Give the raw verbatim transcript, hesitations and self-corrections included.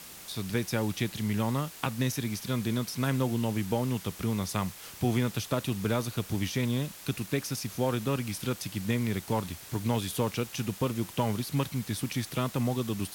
с две цяло и четири милиона, а днес е регистриран денят с най-много нови болни от април насам. Половината щати отбелязаха повишение, като Тексас и Флорида регистрират всекидневни рекорди. Прогнози сочат, че до първи октомври смъртните случаи в страната могат да достигнат